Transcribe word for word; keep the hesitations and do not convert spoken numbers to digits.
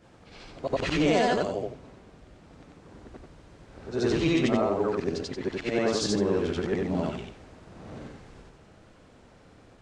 Piano. There's a huge amount of work that the piano simulators are getting money.